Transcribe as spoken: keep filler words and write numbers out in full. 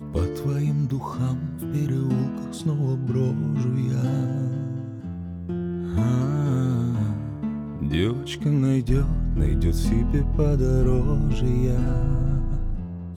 По твоим духам в переулках снова брожу я. А-а-а. Девочка найдет, найдет себе подороже я.